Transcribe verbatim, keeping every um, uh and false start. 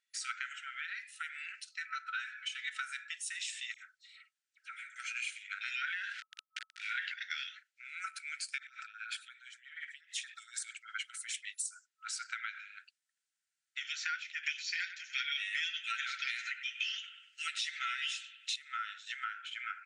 Só que a última vez foi muito tempo atrás. Eu cheguei a fazer pizza e esfirra. Eu também gosto de esfirra. Olha, que legal. Muito, muito tempo atrás. Acho que foi em dois mil e vinte e dois a última vez que eu fiz pizza. Pra você ter uma ideia. E você acha que deu certo? Valeu a pena? Valeu a pena. Ficou bom? Demais, demais, demais, demais.